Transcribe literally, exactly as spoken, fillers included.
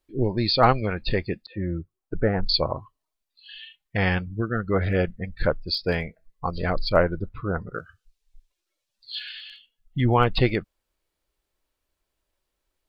well, at least I'm going to take it to the bandsaw. And we're going to go ahead and cut this thing on the outside of the perimeter. You want to take it